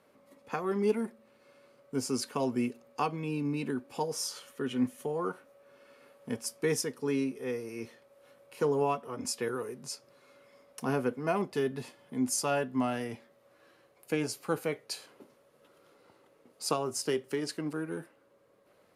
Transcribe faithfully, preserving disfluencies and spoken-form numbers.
power meter. This is called the OmniMeter Pulse version four. It's basically a kilowatt on steroids. I have it mounted inside my Phase Perfect solid state phase converter.